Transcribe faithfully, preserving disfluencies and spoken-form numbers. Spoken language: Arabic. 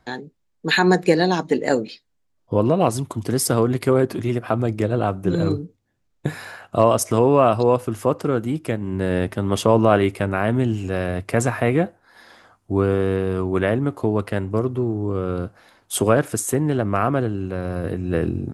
يعني محمد جلال عبد القوي. والله العظيم كنت لسه هقول لك، اوعي تقولي لي محمد جلال عبد القوي. امم. اه، اصل هو هو في الفترة دي كان كان ما شاء الله عليه، كان عامل آه، كذا حاجة. و... ولعلمك هو كان برضو آه، صغير في السن لما عمل ال... ال... ال...